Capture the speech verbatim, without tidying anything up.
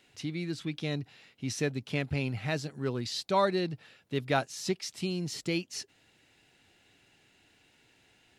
T V this weekend. He said the campaign hasn't really started. They've got sixteen states